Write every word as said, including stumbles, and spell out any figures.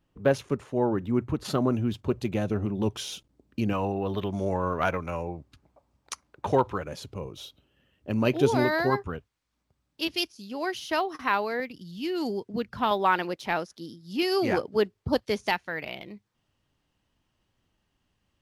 best foot forward, you would put someone who's put together, who looks, you know, a little more, I don't know, corporate, I suppose. And Mike doesn't or, look corporate. If it's your show, Howard, you would call Lana Wachowski. You yeah. would put this effort in.